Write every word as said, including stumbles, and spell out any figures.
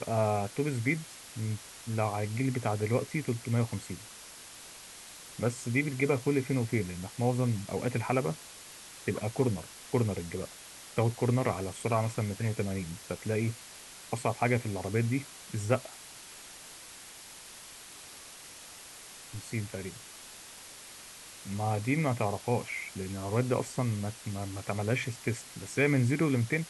آه توب سبيد لو على الجيل بتاع دلوقتي تلتمية وخمسين. بس دي بتجيبها كل فين وفين، لان في معظم اوقات الحلبة تبقى كورنر كورنرنج بقى، تاخد كورنر على السرعة مثلا ميتين وتمانين، فتلاقي أصعب حاجة في العربيات دي الزقة. خمسين تقريبا. ما دي ما تعرفهاش، لأن العربيات دي أصلا ما, ما, ما تعملهاش تيست، بس هي من زيرو ل ميتين